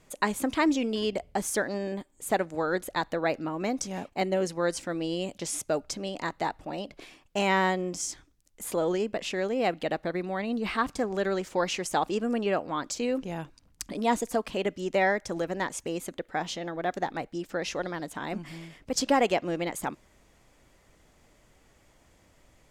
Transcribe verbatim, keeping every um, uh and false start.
I sometimes you need a certain set of words at the right moment. Yep. And those words for me just spoke to me at that point. And slowly but surely, I would get up every morning. You have to literally force yourself, even when you don't want to. Yeah. And yes, it's okay to be there, to live in that space of depression or whatever that might be for a short amount of time. Mm-hmm. But you got to get moving at some point.